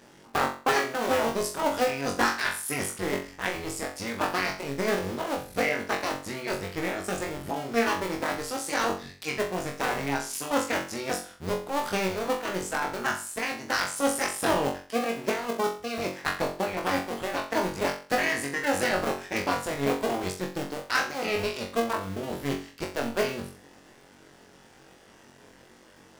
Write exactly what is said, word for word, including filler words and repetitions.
Apoio dos Correios da Assisc. A iniciativa vai atender noventa cartinhas de crianças em vulnerabilidade social que depositarem as suas cartinhas no correio localizado na sede da associação. Que legal, Botini! A campanha vai ocorrer até o dia treze de dezembro, em parceria com o Instituto A D N e com a M U V, que também